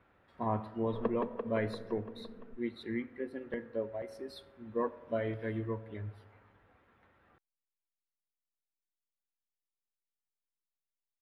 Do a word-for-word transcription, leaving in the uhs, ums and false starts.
Path was blocked by strokes, which represented the vices brought by the Europeans.